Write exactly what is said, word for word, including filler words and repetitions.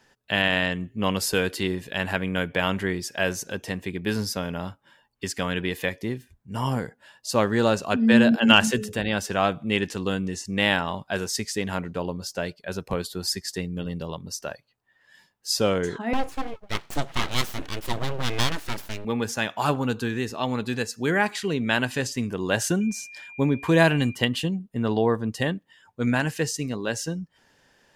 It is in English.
and non-assertive and having no boundaries as a ten-figure business owner is going to be effective? No. So I realized I'd better, and I said to Danny, I said, I've needed to learn this now as a sixteen hundred dollars mistake as opposed to a sixteen million dollars mistake. So when we're saying, I want to do this, I want to do this, we're actually manifesting the lessons. When we put out an intention in the law of intent, we're manifesting a lesson